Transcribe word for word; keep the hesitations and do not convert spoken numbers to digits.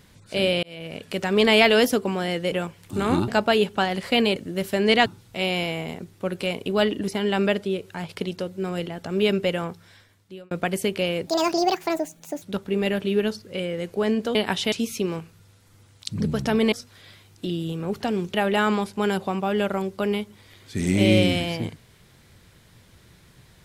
Sí. Eh, que también hay algo de eso como de Dero, ¿no? Uh-huh. Capa y espada del género, defender a... Eh, porque igual Luciano Lamberti ha escrito novela también, pero digo, me parece que... Tiene dos libros que fueron sus... sus... dos primeros libros eh, de cuentos. Ayer muchísimo. Uh-huh. Después también es... Y me gustan mucho. Hablábamos, bueno, de Juan Pablo Roncone. Sí, eh, sí.